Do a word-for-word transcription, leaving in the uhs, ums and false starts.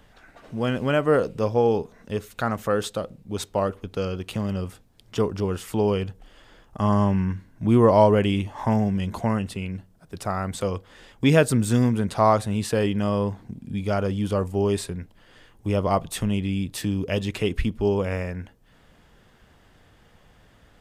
When whenever the whole it kind of first start, was sparked with the the killing of George Floyd, um, we were already home in quarantine at the time, so we had some Zooms and talks, and he said, you know, we got to use our voice, and we have an opportunity to educate people and